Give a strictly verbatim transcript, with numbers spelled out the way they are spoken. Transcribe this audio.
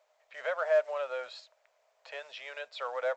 If you've ever had one of those TENS units or whatever,